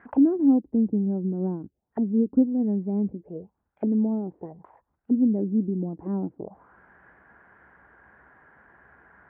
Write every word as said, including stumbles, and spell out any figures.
I cannot help thinking of Marat as the equivalent of Xantippe in a moral sense, even though he be more powerful.